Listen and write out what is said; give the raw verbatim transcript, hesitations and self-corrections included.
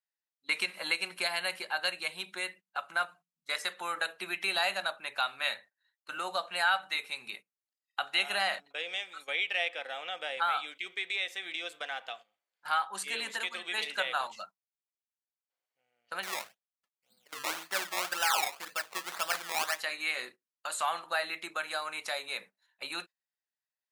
लेकिन लेकिन क्या है ना कि अगर यहीं पे अपना जैसे प्रोडक्टिविटी लाएगा ना अपने काम में, तो लोग अपने आप देखेंगे। अब देख रहे हैं भाई, मैं वही ट्राई कर रहा हूँ ना भाई। हाँ, मैं यूट्यूब पे भी ऐसे वीडियोस बनाता हूँ। हाँ, उसके लिए तेरे को इन्वेस्ट करना होगा, समझ लो। डिजिटल बोर्ड लाओ, फिर बच्चे को समझ में आना चाहिए और साउंड क्वालिटी बढ़िया होनी चाहिए।